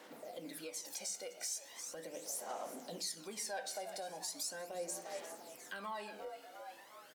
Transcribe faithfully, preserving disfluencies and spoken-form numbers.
end-of-year statistics, whether it's um, and some research they've done or some surveys. And I